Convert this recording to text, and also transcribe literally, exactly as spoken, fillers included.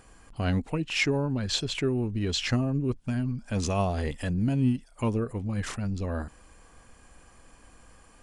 I am quite sure my sister will be as charmed with them as I and many other of my friends are.